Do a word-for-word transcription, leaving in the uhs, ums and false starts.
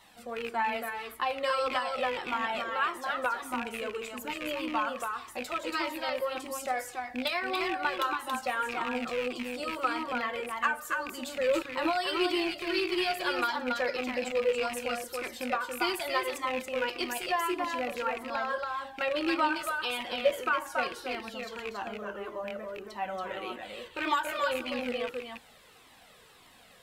for you guys. I know that in my last unboxing video, which was my mini box, I told you guys that I'm going to start narrowing my boxes down and only doing a few a month, and that is absolutely true. I'm only going to be doing three videos a month, which are individual videos for subscription boxes, and that is going to be my Ipsy bag, which you guys know I love, my mini box, and this box right here, which I'll tell you about in a little bit. Well, I have the title already. But I'm also going to be putting